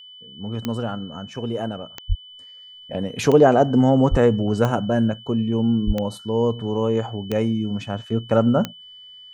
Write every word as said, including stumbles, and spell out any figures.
من وجهة نظري عن عن شغلي انا بقى. يعني شغلي على قد ما هو متعب وزهق بقى انك كل يوم مواصلات ورايح وجاي ومش عارف ايه والكلام ده،